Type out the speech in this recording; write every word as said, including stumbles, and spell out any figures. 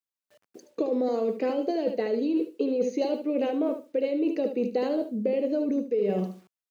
Com a alcalde de Tallinn inicià el programa Premi Capital Verda Europea.